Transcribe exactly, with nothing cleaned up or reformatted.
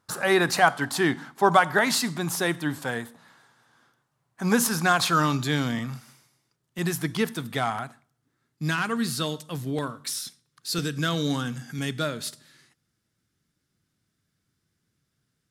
eight of chapter two. For by grace you've been saved through faith, and this is not your own doing. It is the gift of God, not a result of works, so that no one may boast.